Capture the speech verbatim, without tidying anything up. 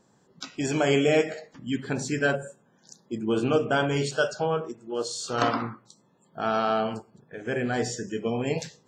is my leg. You can see that it was not damaged at all. It was um, uh, a very nice deboning.